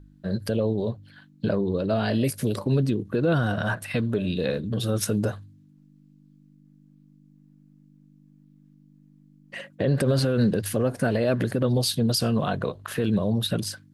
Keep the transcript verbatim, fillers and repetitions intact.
انت لو لو لو عليك في الكوميدي وكده هتحب ال- المسلسل ده. انت مثلا اتفرجت على ايه قبل كده مصري مثلا وعجبك فيلم او مسلسل؟